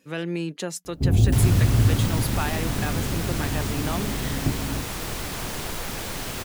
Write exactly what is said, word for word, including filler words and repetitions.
Veľmi často ťa všetci tak väčšinou spájajú práve s týmto magazínom.